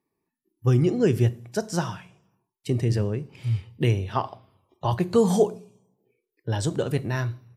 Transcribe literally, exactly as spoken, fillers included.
với những người Việt rất giỏi trên thế giới ừ. để họ có cái cơ hội là giúp đỡ Việt Nam